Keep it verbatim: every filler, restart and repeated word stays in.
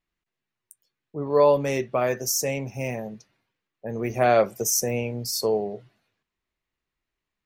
We were all made by the same hand, and we have the same soul.